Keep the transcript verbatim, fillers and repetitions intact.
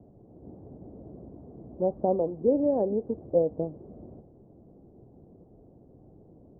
На самом деле они тут это